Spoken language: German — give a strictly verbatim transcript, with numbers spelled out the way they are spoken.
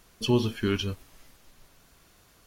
Franzose fühlte.